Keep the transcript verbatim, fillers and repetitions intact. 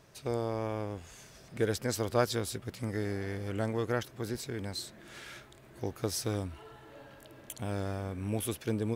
Geresnės rotacijos, ypatingai lengvojo krašto pozicijoje, nes kol kas mūsų sprendimu